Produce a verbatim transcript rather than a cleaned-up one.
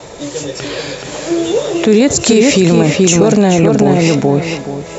турецкие фильмы черная любовь